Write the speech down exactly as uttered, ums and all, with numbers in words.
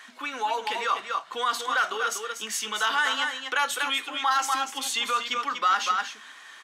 Queen Walk ali, ó, com as curadoras em cima da rainha, pra destruir o máximo possível aqui por baixo